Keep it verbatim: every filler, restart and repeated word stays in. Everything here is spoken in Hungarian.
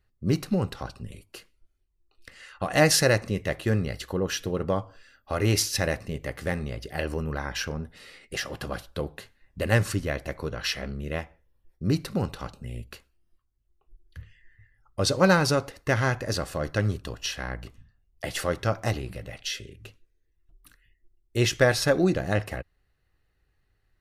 Mit mondhatnék? Ha el szeretnétek jönni egy kolostorba, ha részt szeretnétek venni egy elvonuláson, és ott vagytok, de nem figyeltek oda semmire, mit mondhatnék? Az alázat tehát ez a fajta nyitottság, egyfajta elégedettség. És persze újra el kell